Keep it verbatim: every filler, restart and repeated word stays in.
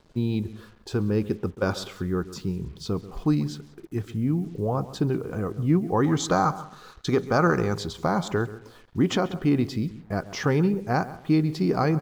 need to make it the best for your team. So please, if you want to know, you or your staff to get better at ANSYS faster, reach out to P A D T at training at P A D T I N